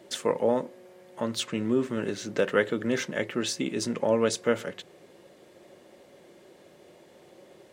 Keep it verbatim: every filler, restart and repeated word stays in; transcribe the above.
For all on-screen movement is that recognition accuracy isn't always perfect.